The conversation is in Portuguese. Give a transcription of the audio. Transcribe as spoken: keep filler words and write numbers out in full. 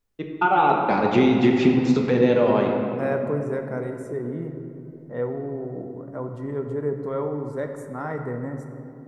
Parado, cara, de, de filme de super-herói. É, pois é, cara, esse aí é o, é o, di- o diretor, é o Zack Snyder, né?